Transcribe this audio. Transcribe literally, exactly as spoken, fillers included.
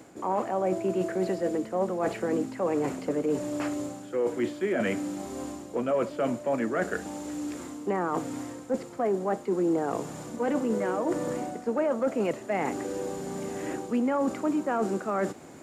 All L A P D cruisers have been told to watch for any towing activity. So if we see any, we'll know it's some phony record. Now, let's play What Do We Know? What do we know? It's a way of looking at facts. We know twenty thousand cars